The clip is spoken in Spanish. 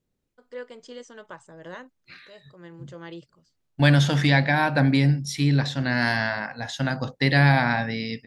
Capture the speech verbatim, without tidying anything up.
No creo que en Chile eso no pasa, ¿verdad? Ustedes comen mucho mariscos. Bueno, Sofía, acá también, sí, la zona, la zona costera de,